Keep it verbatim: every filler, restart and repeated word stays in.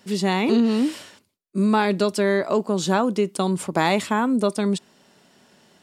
we zijn. Mm-hmm. Maar dat er, ook al zou dit dan voorbij gaan, dat er